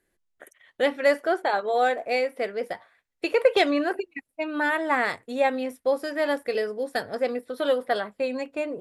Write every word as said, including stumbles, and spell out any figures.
Refresco sabor es cerveza. Fíjate que a mí no se me hace mala y a mi esposo es de las que les gustan. O sea, a mi esposo le gusta la Heineken